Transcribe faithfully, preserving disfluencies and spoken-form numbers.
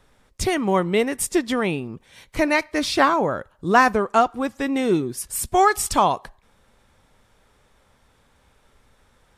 ten more minutes to dream. Connect the shower. Lather up with the news. Sports talk.